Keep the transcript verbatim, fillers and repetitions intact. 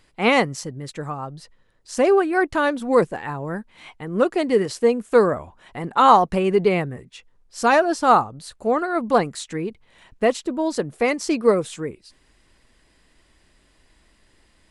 "And," said Mister Hobbs, "say what your time's worth a hour, and look into this thing thorough, and I'll pay the damage. Silas Hobbs, corner of Blank Street, vegetables and fancy groceries."